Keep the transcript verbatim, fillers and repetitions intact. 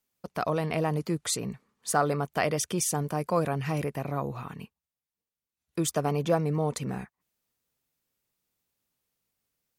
Mutta olen elänyt yksin, sallimatta edes kissan tai koiran häiritä rauhaani. Ystäväni Jamie Mortimer.